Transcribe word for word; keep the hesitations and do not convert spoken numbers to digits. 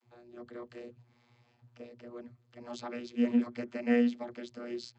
Yo creo que, que, que, bueno, que no sabéis bien lo que tenéis porque esto es